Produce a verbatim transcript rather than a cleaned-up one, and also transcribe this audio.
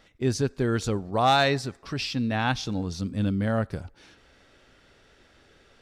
is that there's a rise of Christian nationalism in America.